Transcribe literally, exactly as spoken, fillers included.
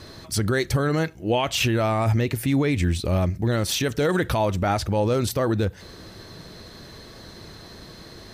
It's a great tournament. Watch, uh, make a few wagers. Uh, we're going to shift over to college basketball, though, and start with the